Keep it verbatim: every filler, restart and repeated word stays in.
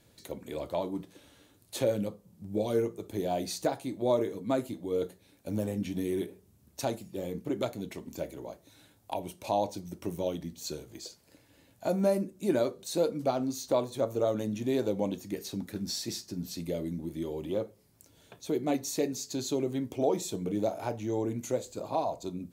company. Like I would turn up, wire up the P A, stack it, wire it up, make it work, and then engineer it, take it down, put it back in the truck and take it away. I was part of the provided service. And then, you know, certain bands started to have their own engineer. They wanted to get some consistency going with the audio. So it made sense to sort of employ somebody that had your interest at heart. And